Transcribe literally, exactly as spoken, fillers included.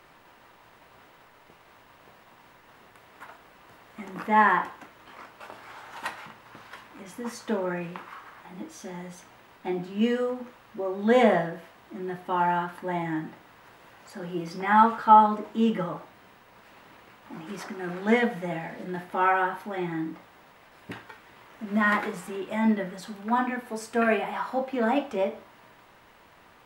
And that is the story. And it says, and you will live in the far-off land. So he is now called Eagle. And he's going to live there in the far-off land. And that is the end of this wonderful story. I hope you liked it.